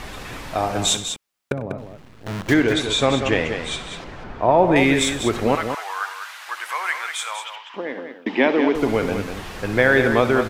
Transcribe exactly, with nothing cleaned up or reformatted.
uh, and Stella, and Judas, the son of James. All these, with one accord, were devoting themselves to prayer, together with the women, and Mary, the mother of